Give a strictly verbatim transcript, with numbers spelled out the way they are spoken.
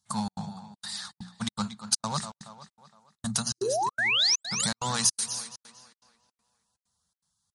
como único con sabor. Entonces este, lo que hago es